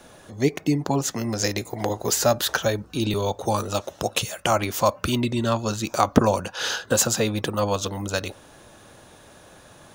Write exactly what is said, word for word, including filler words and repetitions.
Vic Dimples, muhimu zaidi kumbuka kusubscribe ili wa kwanza kupokea taarifa pindi ninavyozi upload. Na sasa hivi tunavyozungumza ni